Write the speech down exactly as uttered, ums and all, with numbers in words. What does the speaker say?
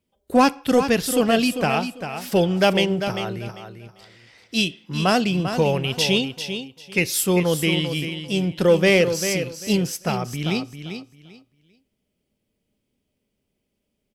Quattro personalità fondamentali. I malinconici, che sono degli introversi instabili,